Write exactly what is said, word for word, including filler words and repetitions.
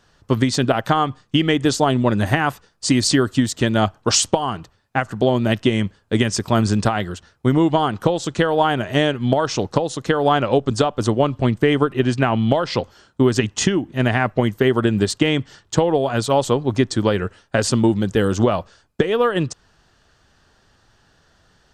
But V S I N dot com, he made this line one and a half. See if Syracuse can uh, respond after blowing that game against the Clemson Tigers. We move on. Coastal Carolina and Marshall. Coastal Carolina opens up as a one-point favorite. It is now Marshall, who is a two and a half point favorite in this game. Total, as also we'll get to later, has some movement there as well. Baylor and